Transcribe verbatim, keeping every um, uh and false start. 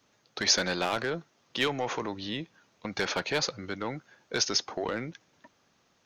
Durch seine Lage, Geomorphologie und der Verkehrsanbindung ist es Polen